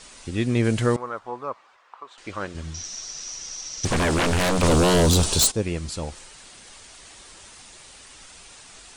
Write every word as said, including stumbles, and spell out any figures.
He didn't even turn when I pulled up, close behind him. Then I ran hand to the walls to steady himself.